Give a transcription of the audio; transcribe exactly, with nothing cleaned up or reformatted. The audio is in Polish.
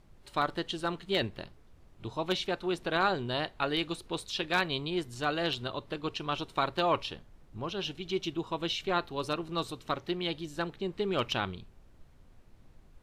otwarte czy zamknięte. Duchowe światło jest realne, ale jego spostrzeganie nie jest zależne od tego, czy masz otwarte oczy. Możesz widzieć duchowe światło zarówno z otwartymi, jak i z zamkniętymi oczami.